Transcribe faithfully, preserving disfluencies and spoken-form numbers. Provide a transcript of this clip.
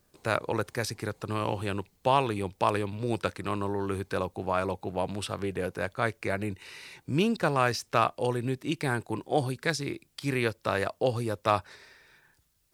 Tää olet käsikirjoittanut ja ohjannut paljon, paljon muutakin. On ollut lyhyt elokuvaa, elokuvaa, musavideoita ja kaikkea. Niin minkälaista oli nyt ikään kuin ohi käsikirjoittaa ja ohjata